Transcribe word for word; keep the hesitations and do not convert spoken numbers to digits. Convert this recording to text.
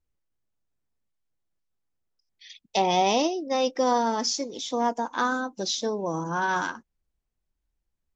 诶，那个是你说的啊，不是我啊。